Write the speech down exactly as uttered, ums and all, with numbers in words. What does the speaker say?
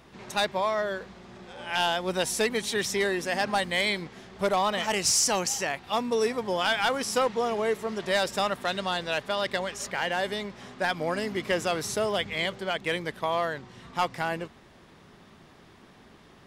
Type R uh, with a signature series. I had my name put on it. That is so sick. Unbelievable. I, I was so blown away from the day. I was telling a friend of mine that I felt like I went skydiving that morning because I was so like amped about getting the car and how kind of